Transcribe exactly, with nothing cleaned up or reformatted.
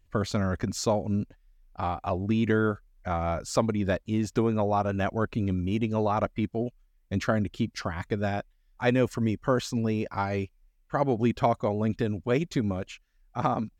person or a consultant, uh, a leader, uh, somebody that is doing a lot of networking and meeting a lot of people and trying to keep track of that. I know for me personally, I probably talk on LinkedIn way too much, um,